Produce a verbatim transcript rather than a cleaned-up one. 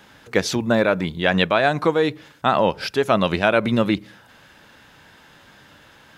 ke súdnej rady Jane Bajankovej a o Štefanovi Harabinovi,